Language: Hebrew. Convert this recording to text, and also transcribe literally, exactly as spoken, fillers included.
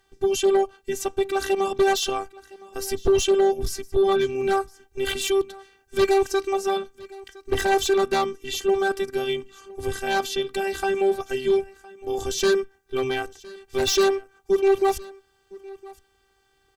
הסיפור שלו יספק לכם הרבה השראה. הסיפור שלו הוא סיפור על אמונה, נחישות וגם קצת מזל. בחייו של אדם יש לא מעט אתגרים, ובחייו של גיא חיימוב היו, ברוך השם, לא מעט, והשם הוא דמות מפתיעה.